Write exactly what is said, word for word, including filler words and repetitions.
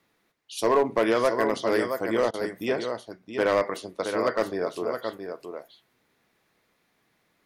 S'obre un període que no serà inferior a set dies per a la presentació de candidatures.